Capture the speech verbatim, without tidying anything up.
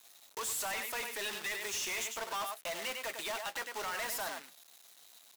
ਉਸ ਸਾਈ-ਫਾਈ ਫਿਲਮ ਦੇ ਵਿਸ਼ੇਸ਼ ਪ੍ਰਭਾਵ ਇੰਨੇ ਘਟੀਆ ਅਤੇ ਪੁਰਾਣੇ ਸਨ